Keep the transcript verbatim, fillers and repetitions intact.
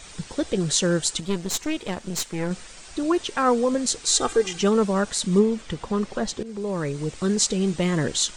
The clipping serves to give the street atmosphere in which our women's suffrage Joan of Arcs moved to conquest and glory with unstained banners.